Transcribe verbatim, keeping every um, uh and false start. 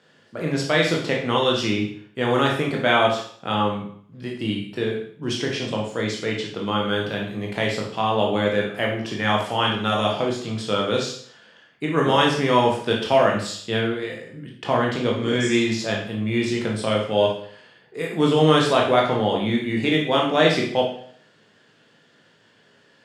In the space of technology, you know, when I think about um, the, the the restrictions on free speech at the moment, and in the case of Parler, where they're able to now find another hosting service, it reminds me of the torrents, you know, torrenting of movies and, and music and so forth. It was almost like whack-a-mole. You you hit it one place, it popped